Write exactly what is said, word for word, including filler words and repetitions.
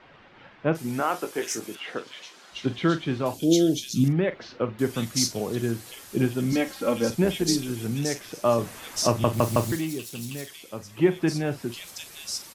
That's not the picture of the church. The church is a whole mix of different people. It is it is a mix of ethnicities. It is a mix of of of, of, of it's a mix of giftedness. It's